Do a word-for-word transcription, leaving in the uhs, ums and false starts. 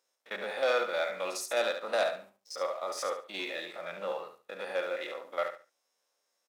det behöver nollstället på den, så alltså y är lika med noll, det behöver jag